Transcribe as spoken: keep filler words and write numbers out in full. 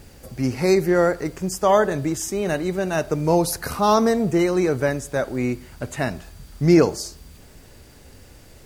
behavior. It can start and be seen at even at the most common daily events that we attend. Meals.